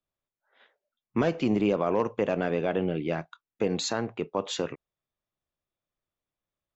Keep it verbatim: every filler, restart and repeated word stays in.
Mai tindria valor per a navegar en el llac, pensant que pot ser l'home.